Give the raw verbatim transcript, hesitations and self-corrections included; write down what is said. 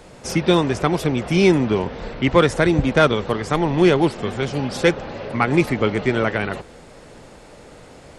Sitio donde estamos emitiendo y por estar invitados, porque estamos muy a gusto. Es un set magnífico el que tiene la cadena.